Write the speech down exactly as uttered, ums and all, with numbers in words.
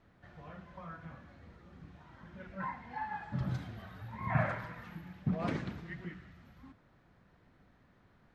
One, repeat.